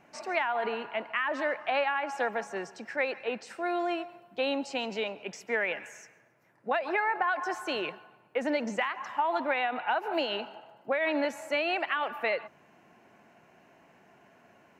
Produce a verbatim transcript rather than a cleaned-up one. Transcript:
mixed reality and Azure A I services to create a truly game-changing experience. What you're about to see is an exact hologram of me wearing this same outfit